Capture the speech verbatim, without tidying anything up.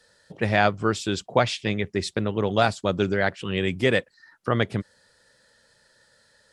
to have versus questioning if they spend a little less, whether they're actually going to get it from a